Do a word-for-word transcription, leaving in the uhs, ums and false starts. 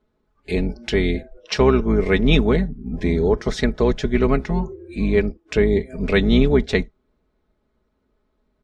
entre Cholgo y Reñihue de otros ciento ocho kilómetros y entre Reñihue y Chaitén